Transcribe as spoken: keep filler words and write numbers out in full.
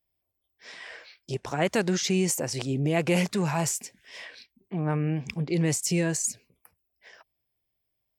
Je breiter du schießt, also je mehr Geld du hast ähm, und investierst,